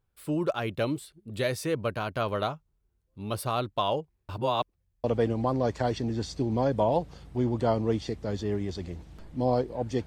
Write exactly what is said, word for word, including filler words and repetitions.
فوڈ آئٹمز جیسے بٹاٹا وڑا, مسال پاو, کباب. I've been in one location is still mobile. We will go and recheck those areas again. My object